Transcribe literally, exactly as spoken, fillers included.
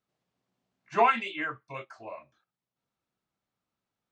Join the Ear Book Club.